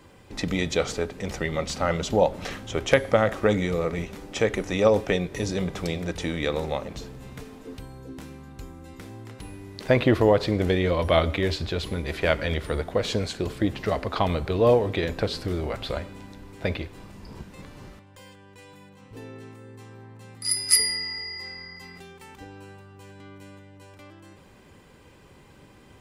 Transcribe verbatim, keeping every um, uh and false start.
to be adjusted in three months time as well. So check back regularly, check if the yellow pin is in between the two yellow lines. Thank you for watching the video about gears adjustment. If you have any further questions, feel free to drop a comment below or get in touch through the website. Thank you.